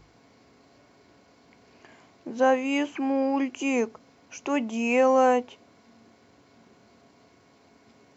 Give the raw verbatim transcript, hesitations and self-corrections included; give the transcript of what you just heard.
завис мультик что делать